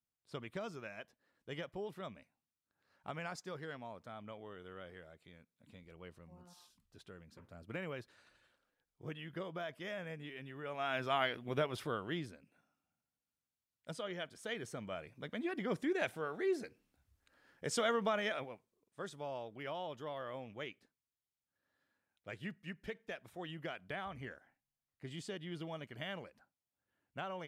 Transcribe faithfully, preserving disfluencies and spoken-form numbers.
So because of that, they got pulled from me. I mean, I still hear them all the time. Don't worry, they're right here. I can't I can't get away from them. Wow. It's disturbing sometimes. But anyways, when you go back in and you and you realize, all right, well, that was for a reason. That's all you have to say to somebody. Like, man, you had to go through that for a reason. And so everybody, well, first of all, we all draw our own weight. Like, you you picked that before you got down here because you said you was the one that could handle it. Not only